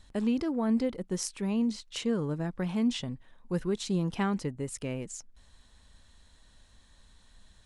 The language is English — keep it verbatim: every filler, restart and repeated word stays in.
Alida wondered at the strange chill of apprehension with which she encountered this gaze.